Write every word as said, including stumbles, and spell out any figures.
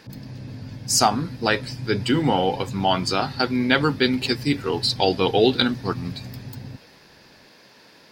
Some, like the Duomo of Monza, have never been cathedrals, although old and important.